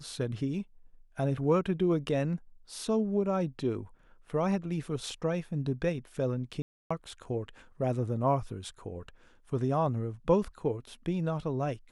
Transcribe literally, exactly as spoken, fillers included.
said he, "an it were to do again, so would I do, for I had liefer strife and debate fell in King Mark's court rather than Arthur's court, for the honour of both courts be not alike